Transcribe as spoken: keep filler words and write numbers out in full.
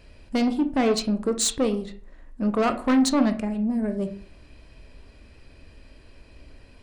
Then he bade him good speed, and Gluck went on again merrily.